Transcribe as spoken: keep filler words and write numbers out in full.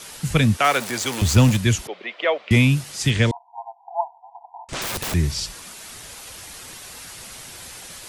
enfrentar a desilusão de descobrir que alguém se relaciona com desse.